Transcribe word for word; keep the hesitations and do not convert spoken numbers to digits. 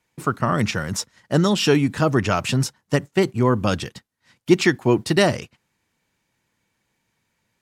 for car insurance, and they'll show you coverage options that fit your budget. Get your quote today.